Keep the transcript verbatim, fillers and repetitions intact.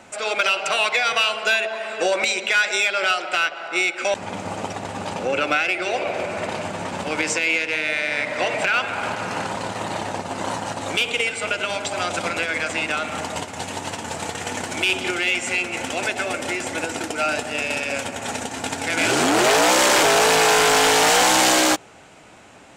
Står mellan Tage Avander och Mika Eloranta i kom. Och de är igång. Och vi säger eh, kom fram. Micke Nilsson är dragsten alltså på den högra sidan. Mikroracing, Tommy Törnqvist med den stora eh,